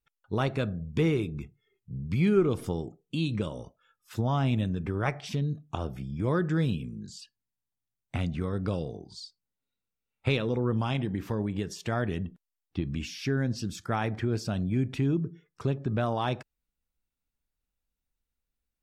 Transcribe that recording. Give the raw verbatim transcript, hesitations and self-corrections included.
like a big, beautiful eagle flying in the direction of your dreams and your goals. Hey, a little reminder before we get started to be sure and subscribe to us on YouTube. Click the bell icon.